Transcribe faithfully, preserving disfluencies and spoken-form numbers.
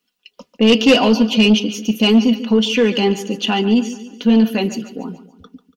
Baekje also changed its defensive posture against the Chinese to an offensive one.